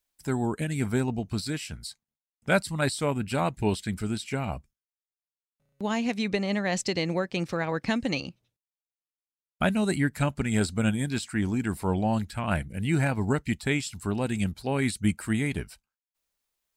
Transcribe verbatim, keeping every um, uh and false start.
if there were any available positions. That's when I saw the job posting for this job. Why have you been interested in working for our company? I know that your company has been an industry leader for a long time, and you have a reputation for letting employees be creative.